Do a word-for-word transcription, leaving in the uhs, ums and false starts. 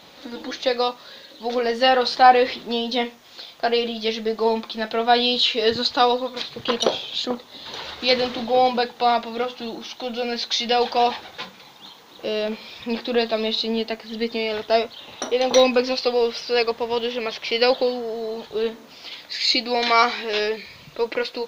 Wypuśćcie go. W ogóle zero starych nie idzie. Karier idzie, żeby gołąbki naprowadzić. Zostało po prostu kilka sztuk. Jeden tu gołąbek ma po prostu uszkodzone skrzydełko. Niektóre tam jeszcze nie tak zbytnio nie latają. Jeden gołąbek został z tego powodu, że ma skrzydełko. Skrzydło ma po prostu